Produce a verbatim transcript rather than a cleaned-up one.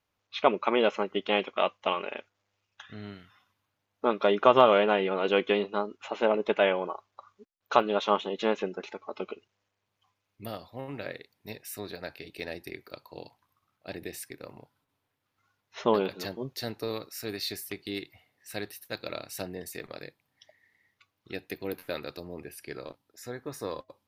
しかも紙出さなきゃいけないとかあったので、うん。なんか行かざるを得ないような状況になさせられてたような感じがしましたね。いちねん生の時とかは特に。まあ本来ね、そうじゃなきゃいけないというか、こう、あれですけども。そうですね。ちゃん、ちゃんとそれで出席されてたからさんねん生までやってこれてたんだと思うんですけど、それこそ